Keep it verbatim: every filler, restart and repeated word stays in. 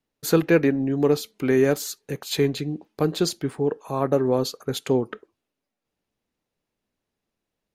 This resulted in numerous players exchanging punches before order was restored.